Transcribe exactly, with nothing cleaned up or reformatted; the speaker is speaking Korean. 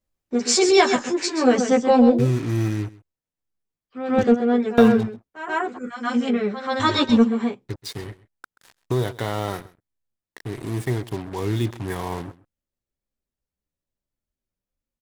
뭐 취미와 같은 친구가 있을 거고 음음. 그럴 때는 약간 따로 얘기를 하기로 해. 그치. 너는 약간 그 인생을 좀 멀리 보면